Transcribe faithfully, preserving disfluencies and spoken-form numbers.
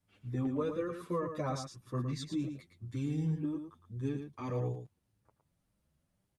The weather forecast for this week didn't look good at all.